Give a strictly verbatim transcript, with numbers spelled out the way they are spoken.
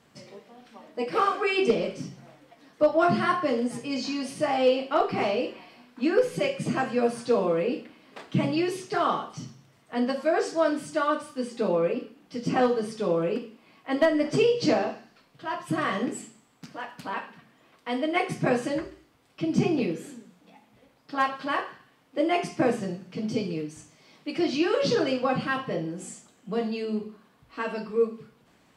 They can't read it. But what happens is you say, okay, you six have your story. Can you start? And the first one starts the story, to tell the story. And then the teacher claps hands, clap, clap. And the next person continues. Clap, clap. The next person continues. Because usually what happens when you have a group